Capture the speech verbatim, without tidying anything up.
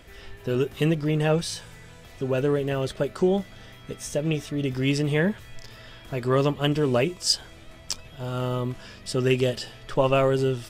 They're in the greenhouse. The weather right now is quite cool. It's seventy-three degrees in here. I grow them under lights, um, so they get twelve hours of